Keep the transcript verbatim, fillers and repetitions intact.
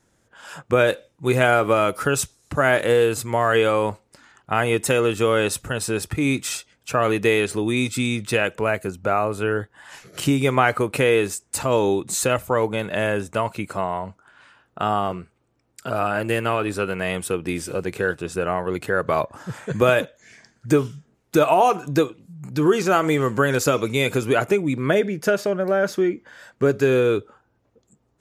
But we have uh, Chris Pratt as Mario, Anya Taylor-Joy as Princess Peach, Charlie Day as Luigi, Jack Black as Bowser, Keegan-Michael Kay as Toad, Seth Rogen as Donkey Kong, um, uh, and then all these other names of these other characters that I don't really care about. But the the all the the reason I'm even bringing this up again, because I think we maybe touched on it last week, but the